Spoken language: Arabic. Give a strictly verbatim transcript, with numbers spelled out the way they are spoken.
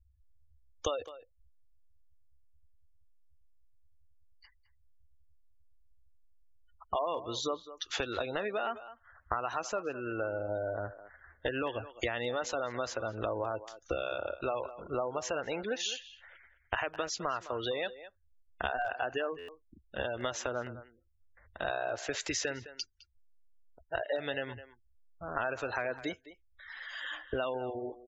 طيب اه بالظبط. في الاجنبي بقى على حسب اللغه، يعني مثلا مثلا لو هت لو لو مثلا انجلش احب اسمع فوزيه، اديل مثلا، خمسين سنت، امينيم، عارف الحاجات دي. لو